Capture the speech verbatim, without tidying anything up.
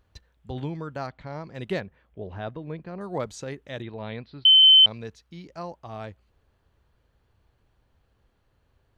bloomer dot com. And again, we'll have the link on our website at eliances dot com. That's E L I